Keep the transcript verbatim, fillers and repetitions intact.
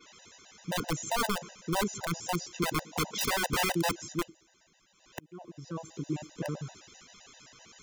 But the Son wants us to observe next week. Not resolved to make